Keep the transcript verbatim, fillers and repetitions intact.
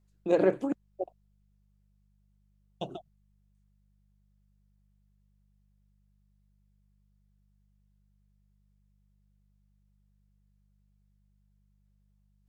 de respuesta.